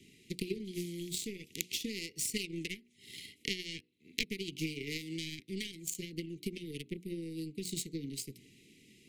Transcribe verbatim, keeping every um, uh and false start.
perché io non so, cioè sembra, eh, a Parigi è una, un'ansia dell'ultima ora, proprio in questo secondo è stato.